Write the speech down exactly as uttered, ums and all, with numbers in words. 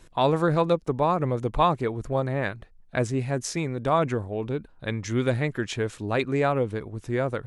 Oliver held up the bottom of the pocket with one hand, as he had seen the Dodger hold it, and drew the handkerchief lightly out of it with the other.